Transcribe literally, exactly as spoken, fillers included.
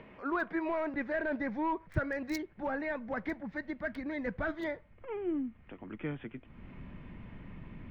Lou et puis moi, on devait rendez-vous samedi pour aller à Boaké pour fêter Pâques et nous, il n'est pas venu. Hmm, c'est compliqué, c'est qui?